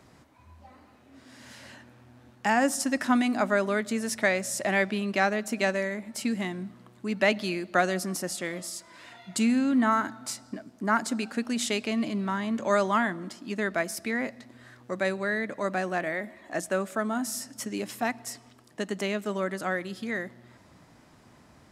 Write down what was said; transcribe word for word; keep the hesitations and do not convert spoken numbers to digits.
As to the coming of our Lord Jesus Christ and our being gathered together to him, we beg you, brothers and sisters, do not, not to be quickly shaken in mind or alarmed, either by spirit or by word or by letter, as though from us, to the effect that the day of the Lord is already here.